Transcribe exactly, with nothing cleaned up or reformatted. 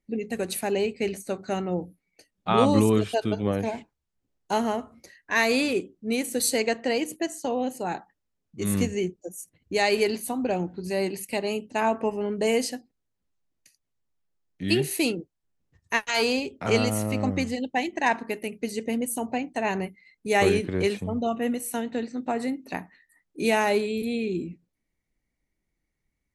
bonita que eu te falei, que eles tocando Ah, blues, blues, cantando tudo mais. música. Aham. Aí, nisso, chega três pessoas lá, Hum, esquisitas. E aí eles são brancos, e aí eles querem entrar, o povo não deixa. e? Enfim, aí eles ficam Ah, pedindo para entrar, porque tem que pedir permissão para entrar, né? E pode aí crer, eles não sim. dão a permissão, então eles não podem entrar. E aí